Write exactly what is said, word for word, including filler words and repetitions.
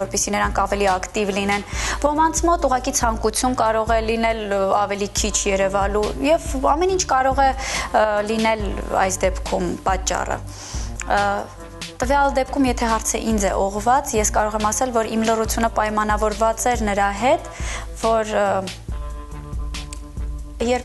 որպեսզի նրանք ավելի ակտիվ լինեն։ Ոմանց մոտ ուղղակի ցանկություն կարող է լինել ավելի քիչ երևալու եւ ամեն ինչ կարող է լինել այս դեպքում պատճառը։ Տվյալ դեպքում, եթե հարցը ինձ է ուղղված, ես կարող եմ ասել, որ իմ լռությունը պայմանավորված էր նրա հետ, որ